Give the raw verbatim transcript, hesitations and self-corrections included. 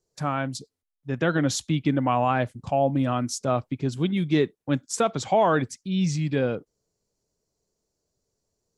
times that they're going to speak into my life and call me on stuff, because when you get, when stuff is hard, it's easy to